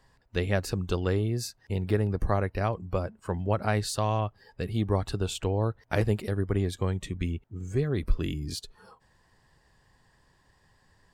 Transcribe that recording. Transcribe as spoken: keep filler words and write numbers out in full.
They had some delays in getting the product out, but from what I saw that he brought to the store, I think everybody is going to be very pleased.